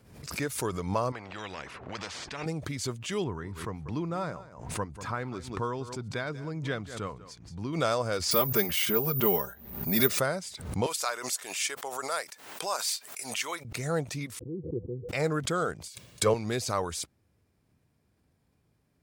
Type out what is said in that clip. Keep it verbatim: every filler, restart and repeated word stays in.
Gift for the mom in your life with a stunning piece of jewelry from Blue Nile. From timeless pearls to dazzling gemstones, Blue Nile has something she'll adore. Need it fast? Most items can ship overnight. Plus, enjoy guaranteed free shipping and returns. Don't miss our